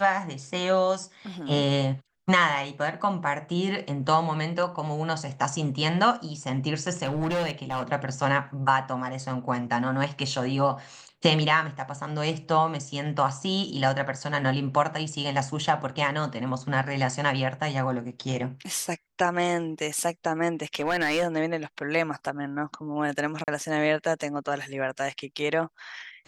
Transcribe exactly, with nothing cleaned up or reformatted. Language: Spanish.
deseos, Ujú. eh, nada, y poder compartir en todo momento cómo uno se está sintiendo y sentirse seguro de que la otra persona va a tomar eso en cuenta, ¿no? No es que yo digo, che, mirá, me está pasando esto, me siento así, y la otra persona no le importa y sigue en la suya porque, ah, no, tenemos una relación abierta y hago lo que quiero. Exactamente, exactamente. Es que bueno, ahí es donde vienen los problemas también, ¿no? Como bueno, tenemos relación abierta, tengo todas las libertades que quiero